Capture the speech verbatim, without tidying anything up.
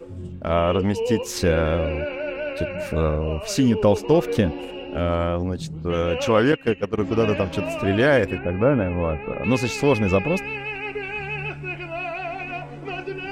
разместить значит, в синей толстовке значит, человека, который куда-то там что-то стреляет и так далее. Вот. Ну, значит, сложный запрос.